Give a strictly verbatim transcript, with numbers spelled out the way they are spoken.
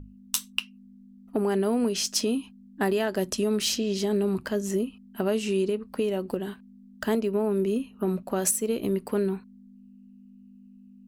Omwana w'omwishiki ari hagati y'omushaija n'omukazi abajwire ebikwiragura kandi bombi bamukwasire emikono.